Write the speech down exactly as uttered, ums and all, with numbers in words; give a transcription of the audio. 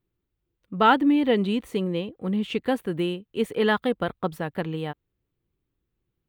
بعد میں رنجیت سنگھ نے انہیں شکست دے اس علاقے پر قبضہ کر لیا ۔